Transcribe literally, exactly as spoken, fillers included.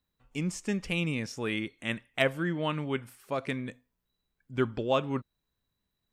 instantaneously, and everyone would fucking, their blood would